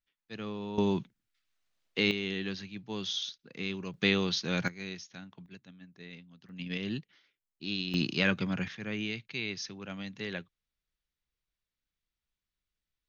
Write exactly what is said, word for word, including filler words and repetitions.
Pero eh, los equipos europeos, de verdad que están completamente en otro nivel. Y, y a lo que me refiero ahí es que seguramente la